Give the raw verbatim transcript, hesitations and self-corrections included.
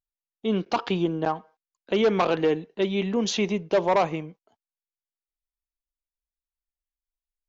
Inṭeq, inna: Ay Ameɣlal, ay Illu n Sidi Dda Bṛahim!